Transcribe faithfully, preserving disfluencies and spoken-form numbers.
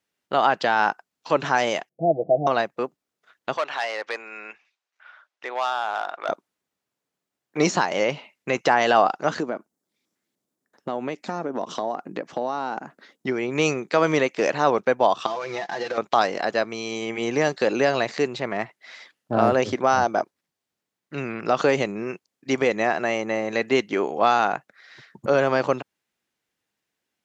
เราอาจจะ คนไทยอะ ถ้าเกิดเขาทำอะไรปุ๊บ แล้วคนไทยเป็น เรียกว่าแบบ นิสัยในใจเราอะ ก็คือแบบ เราไม่กล้าไปบอกเขาอะ เดี๋ยว เพราะว่าอยู่นิ่ง ๆ ก็ไม่มีอะไรเกิด ถ้าสมมุติไปบอกเขา อย่างเงี้ย อาจจะโดนต่อย อาจจะมี มีเรื่อง เกิดเรื่องอะไรขึ้น ใช่ไหม ใช่ เราก็เลยคิดว่าแบบ อืม เราเคยเห็นดีเบตเนี้ยใน ใน Reddit อยู่ว่า เออ ทำไมคน